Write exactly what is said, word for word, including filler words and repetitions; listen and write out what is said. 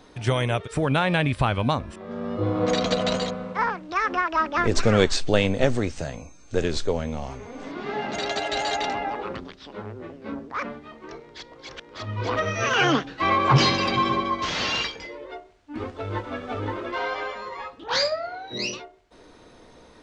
Join up for nine ninety-five a month. It's going to explain everything that is going on.